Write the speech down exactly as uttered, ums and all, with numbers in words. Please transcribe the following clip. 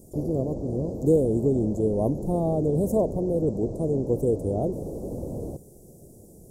두 주 남았군요. 네, 이건 이제 완판을 해서 판매를 못하는 것에 대한